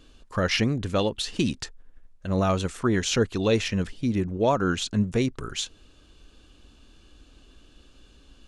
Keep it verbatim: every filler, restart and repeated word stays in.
Crushing develops heat and allows a freer circulation of heated waters and vapors.